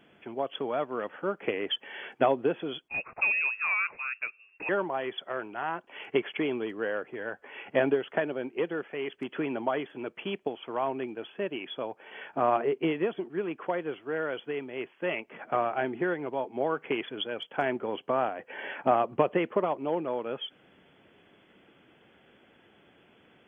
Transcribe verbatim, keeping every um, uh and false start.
whatsoever of her case. Now, this is... Ear mice are not extremely rare here, and there's kind of an interface between the mice and the people surrounding the city. So uh, it, it isn't really quite as rare as they may think. Uh, I'm hearing about more cases as time goes by. Uh, but they put out no notice.